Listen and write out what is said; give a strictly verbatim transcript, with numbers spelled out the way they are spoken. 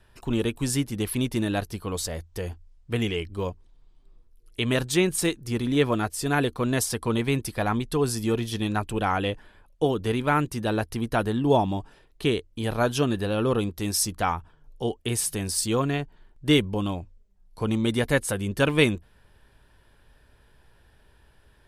alcuni requisiti definiti nell'articolo sette. Ve li leggo. Emergenze di rilievo nazionale connesse con eventi calamitosi di origine naturale o derivanti dall'attività dell'uomo che, in ragione della loro intensità o estensione, debbono, con immediatezza di intervento,